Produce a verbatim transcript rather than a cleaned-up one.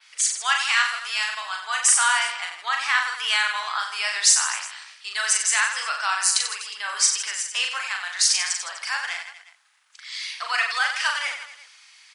It's one half of the animal on one side and one half of the animal on the other side. He knows exactly what God is doing. He knows because Abraham understands blood covenant. And what a blood covenant